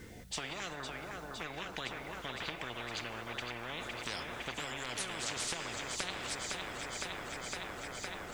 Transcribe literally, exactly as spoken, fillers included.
So yeah, there, so yeah, there, it looked like on paper there was no inventory, right? Yeah. But there, you're absolutely right. It was just selling.